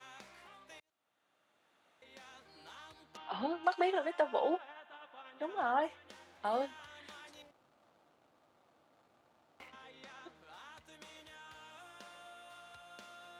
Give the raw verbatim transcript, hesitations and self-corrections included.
Ừ, mắt biết là Victor Vũ. Đúng rồi. Ừ.